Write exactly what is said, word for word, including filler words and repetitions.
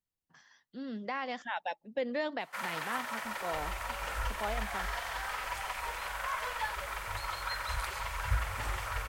อืมได้เลยค่ะแบบเป็นเรื่องแบบไหนบ้างคะคุณปอสปอยแอมฟัง